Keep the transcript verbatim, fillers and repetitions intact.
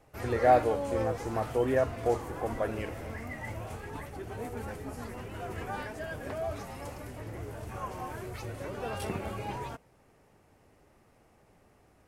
Delegado en la sumatoria por su compañero.